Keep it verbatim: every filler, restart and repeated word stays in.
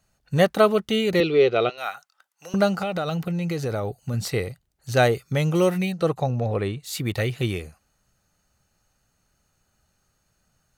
Netravati railway दालांआ मुंदांखा दालांफोरनि गेजेराव मोनसे जाय मैंगल'रनि दरखं महरै सिबिथाय होयो।